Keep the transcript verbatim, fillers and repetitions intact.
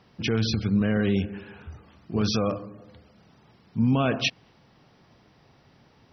Joseph and Mary was a much